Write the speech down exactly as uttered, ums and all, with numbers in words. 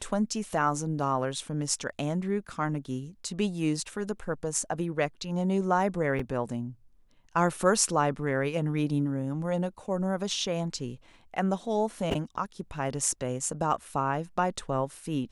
twenty thousand dollars from Mister Andrew Carnegie to be used for the purpose of erecting a new library building. Our first library and reading room were in a corner of a shanty, and the whole thing occupied a space about five by twelve feet.